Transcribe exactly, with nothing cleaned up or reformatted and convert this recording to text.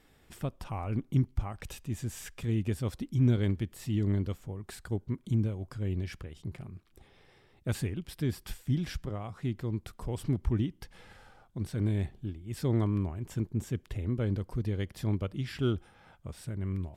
fatalen Impact dieses Krieges auf die inneren Beziehungen der Volksgruppen in der Ukraine sprechen kann. Er selbst ist vielsprachig und kosmopolit und seine Lesung am neunzehnten September in der Kurdirektion Bad Ischl aus seinem